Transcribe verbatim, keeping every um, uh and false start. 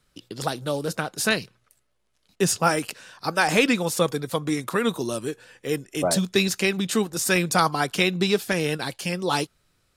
It's like, no, that's not the same. It's like, I'm not hating on something if I'm being critical of it. And, and right. two things can be true at the same time. I can be a fan. I can like,